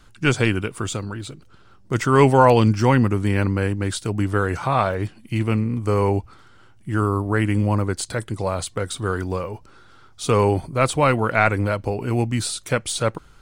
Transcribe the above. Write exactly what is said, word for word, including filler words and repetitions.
just hated it for some reason. But your overall enjoyment of the anime may still be very high, even though you're rating one of its technical aspects very low. So that's why we're adding that poll. It will be kept separate.